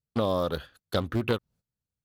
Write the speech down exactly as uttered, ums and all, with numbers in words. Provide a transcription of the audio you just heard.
اور کمپیوٹر